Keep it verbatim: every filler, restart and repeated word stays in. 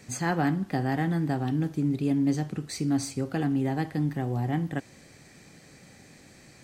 Pensaven que d'ara en endavant no tindrien més aproximació que la mirada que encreuaren